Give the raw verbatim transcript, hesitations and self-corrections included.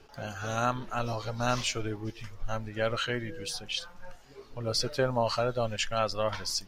هم علاقمند شده بودیم، همدیگر رو خیلی دوست داشتیم. خلاصه ترم آخر دانشگاه از راه رسیدیم.